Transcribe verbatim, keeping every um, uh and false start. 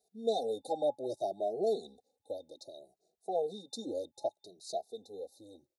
"Marry, come up with a marine," cried the tanner, for he too had talked himself into a fume.